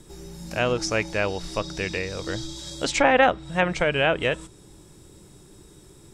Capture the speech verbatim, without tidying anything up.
That looks like that will fuck their day over. Let's try it out. I haven't tried it out yet.